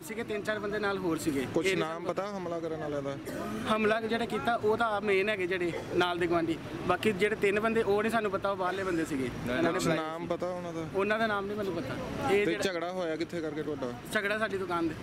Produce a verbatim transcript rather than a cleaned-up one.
ਸੀਗੇ ਤਿੰਨ ਚਾਰ ਬੰਦੇ ਨਾਲ ਹੋਰ ਸੀਗੇ। ਕੁਝ ਨਾਮ ਪਤਾ ਹਮਲਾ ਕਰਨ ਵਾਲਿਆਂ ਦਾ? ਹਮਲਾ ਜਿਹੜਾ ਕੀਤਾ ਉਹ ਤਾਂ ਮੇਨ ਹੈਗੇ ਜਿਹੜੇ ਨਾਲ ਦੇ ਗਵਾਂਢੀ, ਬਾਕੀ ਜਿਹੜੇ ਤਿੰਨ ਬੰਦੇ ਉਹ ਨਹੀਂ ਸਾਨੂੰ ਪਤਾ, ਉਹ ਬਾਹਰਲੇ ਬੰਦੇ ਸੀਗੇ। ਨਾਮ ਪਤਾ ਉਹਨਾਂ ਦਾ? ਉਹਨਾਂ ਦਾ ਨਾਮ ਨਹੀਂ ਮੈਨੂੰ ਪਤਾ। ਇਹ ਝਗੜਾ ਹੋਇਆ ਕਿੱਥੇ ਕਰਕੇ ਤੁਹਾਡਾ? ਝਗੜਾ ਸਾਡੀ ਦੁਕਾਨ ਦੇ